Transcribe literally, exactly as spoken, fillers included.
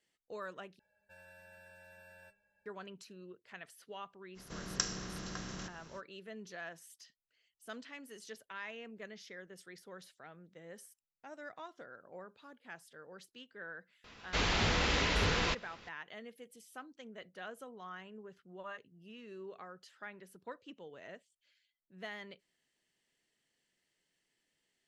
or like you're wanting to kind of swap resources, um, or even just sometimes it's just, I am going to share this resource from this other author or podcaster or speaker um, about that. And if it's something that does align with what you are trying to support people with, then